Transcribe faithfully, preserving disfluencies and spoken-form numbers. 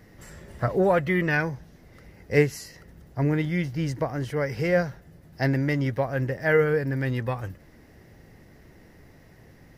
Now, all I do now is I'm going to use these buttons right here and the menu button, the arrow and the menu button.